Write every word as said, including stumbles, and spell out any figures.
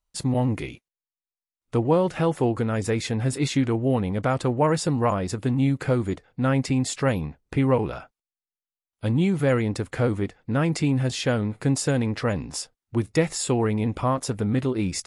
Mwangi. The World Health Organization has issued a warning about a worrisome rise of the new COVID nineteen strain, Pirola. A new variant of COVID nineteen has shown concerning trends, with deaths soaring in parts of the Middle East